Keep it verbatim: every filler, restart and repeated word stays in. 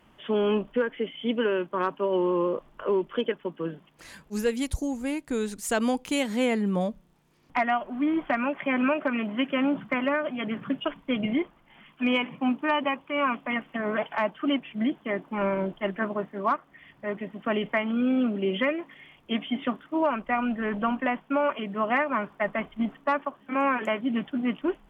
sont peu accessibles par rapport au, au prix qu'elles proposent. Vous aviez trouvé que ça manquait réellement ? Alors oui, ça manque réellement. Comme le disait Camille tout à l'heure, il y a des structures qui existent, mais elles sont peu adaptées en fait, à tous les publics qu'elles peuvent recevoir, que ce soit les familles ou les jeunes. Et puis surtout, en termes de, d'emplacement et d'horaire, ben, ça ne facilite pas forcément la vie de toutes et tous.